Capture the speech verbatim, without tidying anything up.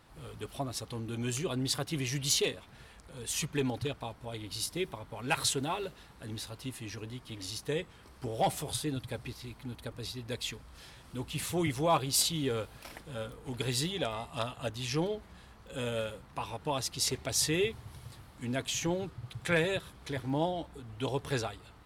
euh, de prendre un certain nombre de mesures administratives et judiciaires euh, supplémentaires par rapport à ce qui existait, par rapport à l'arsenal administratif et juridique qui existait, pour renforcer notre capacité, notre capacité d'action. Donc il faut y voir ici euh, euh, au Grésil, à, à, à Dijon, euh, par rapport à ce qui s'est passé, une action claire, clairement de représailles.